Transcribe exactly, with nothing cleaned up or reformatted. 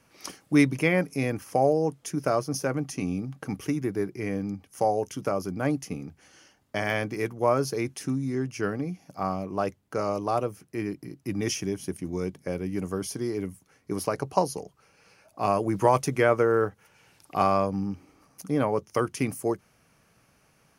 We began in fall two thousand seventeen, completed it in fall two thousand nineteen, and it was a two-year journey. Uh, like a lot of I- initiatives, if you would, at a university, it, it was like a puzzle. Uh, we brought together, um, you know, thirteen, fourteen